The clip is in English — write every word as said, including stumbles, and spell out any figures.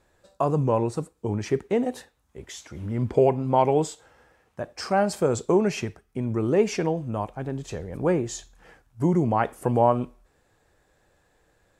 are the models of ownership in it, extremely important models that transfers ownership in relational, not identitarian ways. Voodoo might, from one